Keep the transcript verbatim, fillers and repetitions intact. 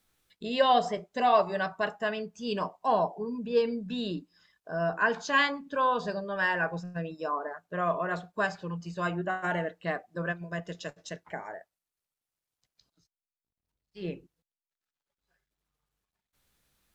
Io se trovi un appartamentino o un B and B eh, al centro, secondo me è la cosa migliore. Però ora su questo non ti so aiutare perché dovremmo metterci a cercare. Sì.